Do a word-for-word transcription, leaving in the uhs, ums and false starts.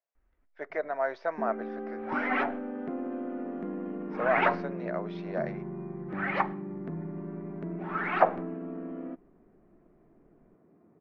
فكرنا ما يسمى بالفكر التشيعي، سواء السني أو الشيعي،